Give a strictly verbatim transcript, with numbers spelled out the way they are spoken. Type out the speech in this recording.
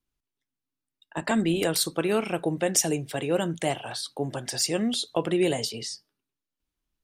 A canvi, el superior recompensa l'inferior amb terres, compensacions o privilegis.